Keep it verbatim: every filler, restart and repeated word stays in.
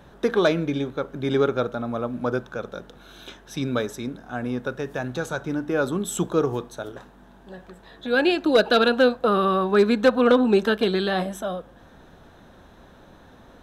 प्रत्येक लाईन डिलिव्ह कर डिलिव्हर करताना मला मदत करतात सीन बाय सीन, आणि आता ते त्यांच्या साथीनं ते अजून सुकर होत चाललं आहे. नक्कीच. शिवानी, तू आतापर्यंत वैविध्यपूर्ण भूमिका केलेल्या आहेस.